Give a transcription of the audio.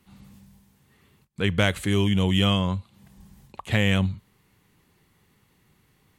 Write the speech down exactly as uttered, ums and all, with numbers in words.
They backfield, you know, Young, Cam.